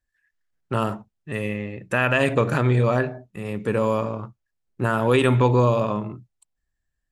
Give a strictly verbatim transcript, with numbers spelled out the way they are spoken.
Nada, eh, te agradezco, Cami, igual, eh, pero nada, voy a ir un poco